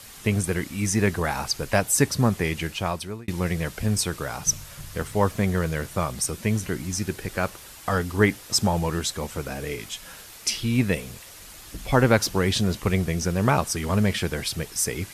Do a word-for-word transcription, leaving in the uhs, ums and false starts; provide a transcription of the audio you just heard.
things that are easy to grasp. At that six-month age, your child's really learning their pincer grasp, their forefinger and their thumb. So things that are easy to pick up are a great small motor skill for that age. Teething. Part of exploration is putting things in their mouth, so you want to make sure they're safe.